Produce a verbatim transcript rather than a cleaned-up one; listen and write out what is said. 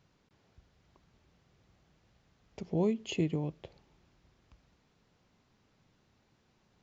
твой черед